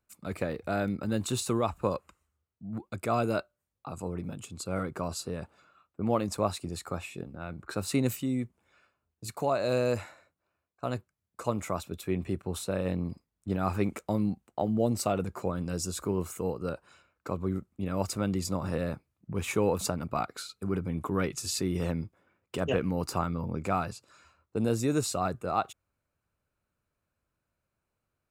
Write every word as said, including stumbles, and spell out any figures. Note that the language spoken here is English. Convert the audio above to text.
Okay, um, and then just to wrap up, a guy that I've already mentioned, so Eric Garcia. I've been wanting to ask you this question um, because I've seen a few. There's quite a kind of contrast between people saying, you know, I think on on one side of the coin, there's the school of thought that, God, we, you know, Otamendi's not here. We're short of centre backs. It would have been great to see him get a yeah. bit more time along the guys. Then there's the other side that actually.